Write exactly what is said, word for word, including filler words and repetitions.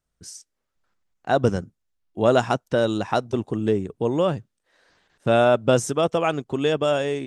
بس ابدا، ولا حتى لحد الكليه والله. فبس بقى طبعا الكليه بقى ايه